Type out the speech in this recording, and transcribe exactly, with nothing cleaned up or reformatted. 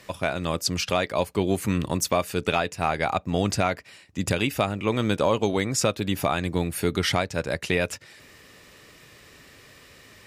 Woche erneut zum Streik aufgerufen, und zwar für drei Tage ab Montag. Die Tarifverhandlungen mit Eurowings hatte die Vereinigung für gescheitert erklärt.